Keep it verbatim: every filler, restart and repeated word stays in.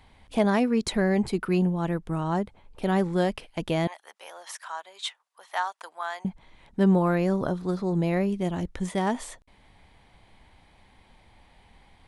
Can I return to Greenwater Broad? Can I look again at the bailiff's cottage without the one memorial of little Mary that I possess?